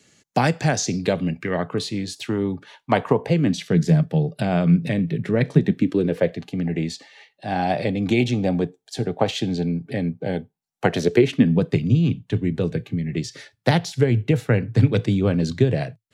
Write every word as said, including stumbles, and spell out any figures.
bypassing government bureaucracies through micropayments, for example, um, and directly to people in affected communities, uh, and engaging them with sort of questions and, and uh, participation in what they need to rebuild their communities. That's very different than what the U N is good at.